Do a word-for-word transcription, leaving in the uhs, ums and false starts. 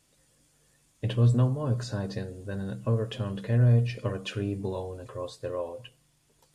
It was no more exciting than an overturned carriage or a tree blown across the road.